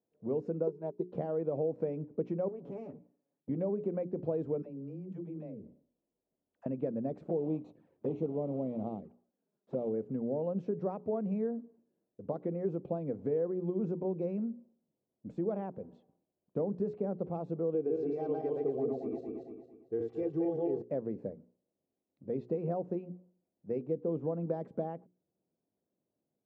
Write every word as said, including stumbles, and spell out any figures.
Wilson doesn't have to carry the whole thing, but you know he can. You know he can make the plays when they need to be made. And again, the next four weeks, they should run away and hide. So if New Orleans should drop one here, the Buccaneers are playing a very losable game. See what happens. Don't discount the possibility that Seattle gets the one seed. Their schedule is everything. They stay healthy. They get those running backs back.